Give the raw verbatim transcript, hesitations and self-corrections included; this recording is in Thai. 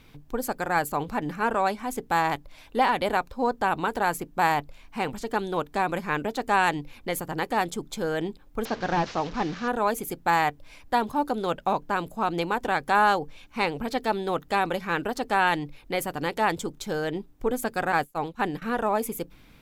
พุทธศักราช สองพันห้าร้อยห้าสิบแปด และอาจได้รับโทษตามมาตรา สิบแปด แห่งพระราชกำหนดการบริหารราชการในสถานการณ์ฉุกเฉิน พุทธศักราช สองพันห้าร้อยสี่สิบแปด ตามข้อกำหนดออกตามความในมาตรา เก้า แห่งพระราชกำหนดการบริหารราชการในสถานการณ์ฉุกเฉิน พุทธศักราช สองพันห้าร้อยสี่สิบ